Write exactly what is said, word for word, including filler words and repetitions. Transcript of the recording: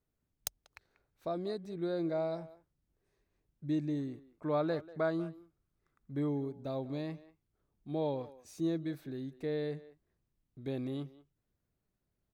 Famiyeti luenga bili kloale kpahin biu dawme mo siyen be flei ke beni.